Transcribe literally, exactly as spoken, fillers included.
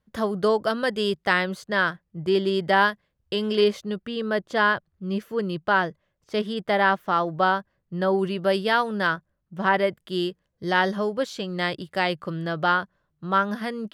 ꯊꯧꯗꯣꯛ ꯑꯃꯗꯤ ꯇꯥꯏꯝꯁꯅ ꯗꯤꯜꯂꯤꯗ ꯏꯪꯂꯤꯁ ꯅꯨꯄꯤꯃꯆꯥ ꯅꯤꯐꯨꯅꯤꯄꯥꯜ, ꯆꯍꯤ ꯇꯔꯥ ꯐꯥꯎꯕ ꯅꯧꯔꯤꯕ ꯌꯥꯎꯅ ꯚꯥꯔꯠꯀꯤ ꯂꯥꯜꯍꯧꯕꯁꯤꯡꯅ ꯏꯀꯥꯏ ꯈꯨꯝꯅꯕ ꯃꯥꯡꯍꯟ